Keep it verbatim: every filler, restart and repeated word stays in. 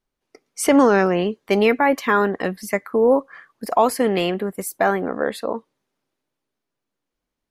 Similarly, the nearby town of Zakul was also named with a spelling reversal.